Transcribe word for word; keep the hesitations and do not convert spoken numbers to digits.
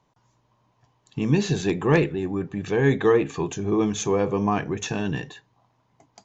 He misses it greatly and would be very grateful to whomsoever might return it.